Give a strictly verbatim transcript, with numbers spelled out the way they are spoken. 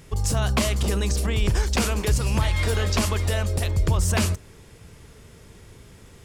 killing spree 처럼 계속 마이크를 잡을 땐 백 퍼센트